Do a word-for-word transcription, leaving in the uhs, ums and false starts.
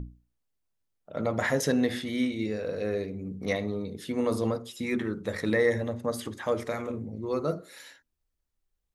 انا بحس ان في آه، يعني في منظمات كتير داخلية هنا في مصر بتحاول تعمل الموضوع ده.